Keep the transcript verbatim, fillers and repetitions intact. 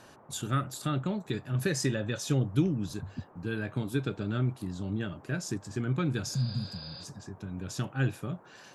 tu, rends, tu te rends compte que, en fait, c'est la version douze de la conduite autonome qu'ils ont mis en place. C'est, c'est même pas une version, c'est, c'est une version alpha.